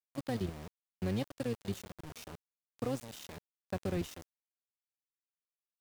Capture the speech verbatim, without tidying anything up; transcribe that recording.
утолимую, но некоторые отличия душа, прозвище, которое еще